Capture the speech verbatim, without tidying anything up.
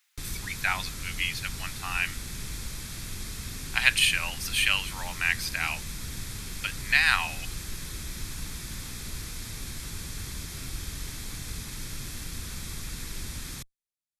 three thousand movies at one time. I had shelves. The shelves were all maxed out. But now,